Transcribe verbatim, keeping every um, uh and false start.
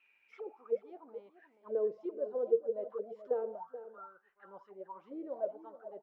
on pourrait dire, mais on a aussi besoin de connaître l'islam pour euh, annoncer l'évangile, on a besoin de connaître